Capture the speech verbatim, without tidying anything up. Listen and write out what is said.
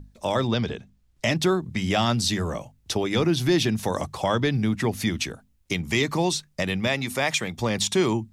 are limited. Enter Beyond Zero, Toyota's vision for a carbon-neutral future. In vehicles and in manufacturing plants, too,